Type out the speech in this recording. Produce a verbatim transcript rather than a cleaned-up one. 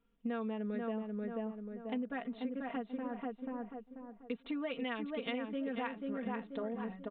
No, mademoiselle. No, mademoiselle. mademoiselle. And the Breton shook his head sad. It's too late now to get anything of that sort in the stolen.